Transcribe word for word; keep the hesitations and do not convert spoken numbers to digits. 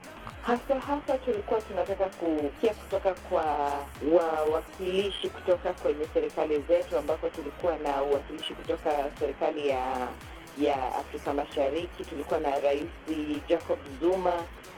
Hasa hasa tulikuwa tunataka kusikia kutoka kwa wawakilishi kutoka kwenye serikali zetu, ambapo tulikuwa na wawakilishi kutoka serikali ya ya Afrika Mashariki. Tulikuwa na Rais Jacob Zuma,